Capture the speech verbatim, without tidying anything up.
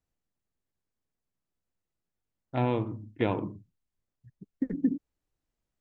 ờ, kiểu